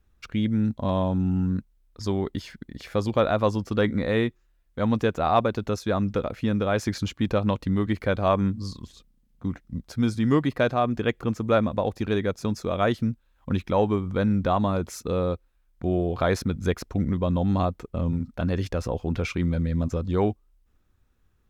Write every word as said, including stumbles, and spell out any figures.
geschrieben. Ähm, so, ich, ich versuche halt einfach so zu denken, ey, wir haben uns jetzt erarbeitet, dass wir am vierunddreißigsten Spieltag noch die Möglichkeit haben, so, gut, zumindest die Möglichkeit haben, direkt drin zu bleiben, aber auch die Relegation zu erreichen. Und ich glaube, wenn damals, äh, wo Reis mit sechs Punkten übernommen hat, ähm, dann hätte ich das auch unterschrieben, wenn mir jemand sagt, yo,